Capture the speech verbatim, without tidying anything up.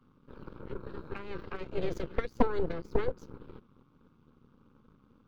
I have, I, it is a personal investment.